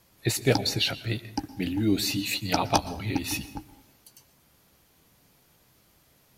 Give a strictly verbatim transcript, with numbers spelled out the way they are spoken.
espérant s'échapper, mais lui aussi finira par mourir ici.